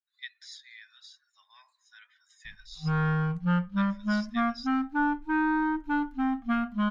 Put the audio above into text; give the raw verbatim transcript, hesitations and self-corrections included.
Yeṭṭes yid-s, dɣa terfed tides. Terfed s tidet.